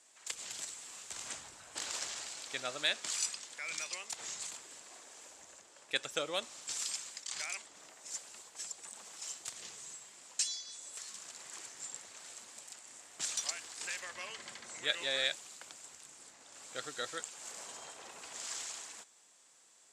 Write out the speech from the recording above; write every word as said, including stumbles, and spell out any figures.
Get another man. Got another one. Get the third one. Got him. Alright, save our boat. Yeah, yeah, yeah, yeah. Go for it, go for it.